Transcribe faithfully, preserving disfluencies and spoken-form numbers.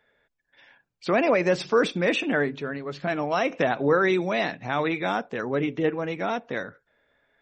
So anyway, this first missionary journey was kind of like that, where he went, how he got there, what he did when he got there.